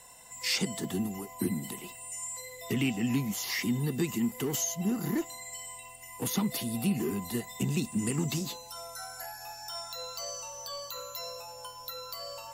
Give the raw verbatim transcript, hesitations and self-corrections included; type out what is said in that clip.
skjedde det noe underlig. Det lille lysskinnet begynte å snurre, og samtidig lød det en liten melodi.